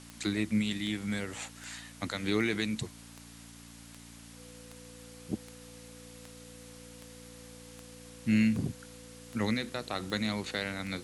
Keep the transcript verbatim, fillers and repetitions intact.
let me leave ميرف، ما كان بيقول لبنته. امم الأغنية بتاعته عجباني أوي فعلا، أنا